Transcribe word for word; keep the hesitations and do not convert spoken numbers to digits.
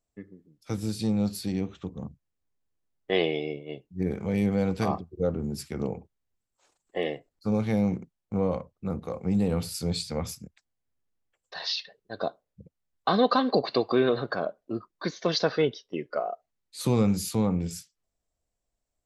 うんうんうん。殺人の追憶とかええ、いう、まあ、有名なタイトあ、ルがあるんですけど、ええ、その辺はなんかみんなにお勧めしてますね。確かに。なんか、あの韓国特有のなんか、鬱屈とした雰囲気っていうか、そうなんです、そうなんです。